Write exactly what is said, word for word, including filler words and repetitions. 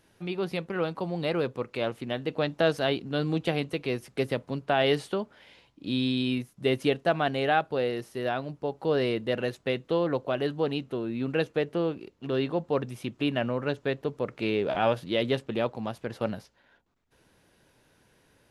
amigos siempre lo ven como un héroe porque al final de cuentas hay, no es mucha gente que, s- que se apunta a esto y de cierta manera pues se dan un poco de, de respeto, lo cual es bonito y un respeto, lo digo por disciplina, no un respeto porque has- ya hayas peleado con más personas.